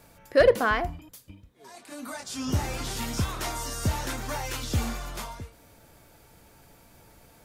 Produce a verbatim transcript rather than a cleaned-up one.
PewDiePie. Congratulations.